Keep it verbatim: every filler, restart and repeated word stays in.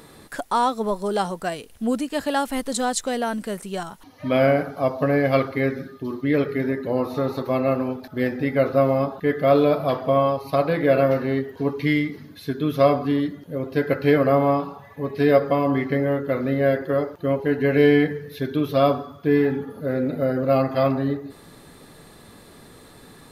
आग बगोला हो गए। मोदी के खिलाफ एहतजाज को ऐलान कर दिया। मैं अपने हल्के तुरबी हल्के दे कौंसलर सभाना नूं बेनती करदा वां कि कल आपां साढ़े ग्यारह बजे कोठी सिद्धू साहब जी उत्थे इकट्ठे होना वा। उत्थे आपां मीटिंग करनी है एक, क्योंकि जिहड़े सिद्धू साहब ते इमरान खान दी